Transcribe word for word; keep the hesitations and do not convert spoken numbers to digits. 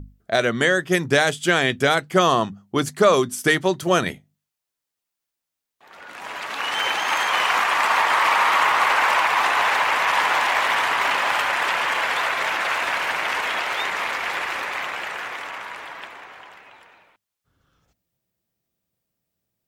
at American Giant dot com with code staple twenty.